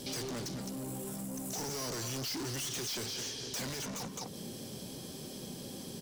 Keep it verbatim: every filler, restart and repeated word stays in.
tekmen, kurları, yinci, ögüz keçi, temir, kap, kap.